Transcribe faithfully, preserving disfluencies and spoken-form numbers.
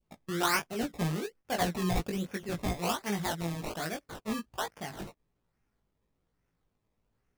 not an attorney, but I do marketing for different law, and I have my own startup and podcast.